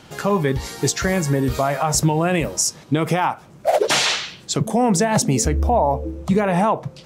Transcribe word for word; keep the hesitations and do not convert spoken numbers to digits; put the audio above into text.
COVID is transmitted by us millennials. No cap. So Qualms asked me, he's like, Paul, you gotta help.